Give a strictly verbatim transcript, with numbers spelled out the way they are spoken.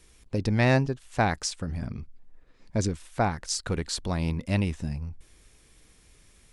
They demanded facts from him, as if facts could explain anything.